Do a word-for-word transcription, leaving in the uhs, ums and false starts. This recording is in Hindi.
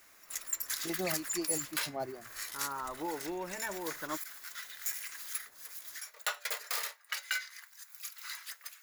ये जो हल्की हल्की खुमारियाँ, हाँ वो वो है ना, वो सनम